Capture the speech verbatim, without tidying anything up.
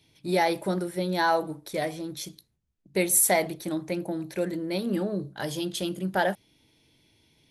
E aí, quando vem algo que a gente percebe que não tem controle nenhum, a gente entra em parafuso.